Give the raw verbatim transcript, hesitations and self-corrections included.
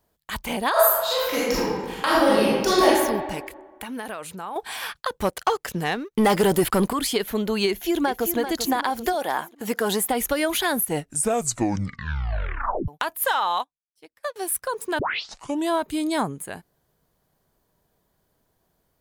A teraz? Szafkę tu, a moje tutaj. Słupek tam narożną, a pod oknem... Nagrody w konkursie funduje firma kosmetyczna Avdora. Wykorzystaj swoją szansę. Zadzwoń. A co? Ciekawe, skąd na... miała pieniądze.